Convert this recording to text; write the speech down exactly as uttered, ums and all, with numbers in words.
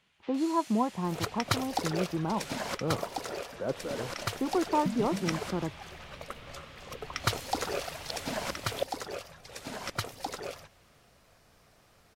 so you have more time for customers to use your mouse. Oh, that's better. Supercharge your game's product.